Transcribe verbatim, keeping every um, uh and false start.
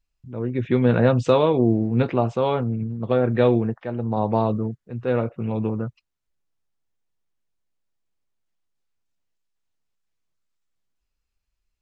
لو يجي في يوم من الأيام سوا ونطلع سوا نغير جو ونتكلم مع بعض و... انت ايه رأيك في الموضوع ده؟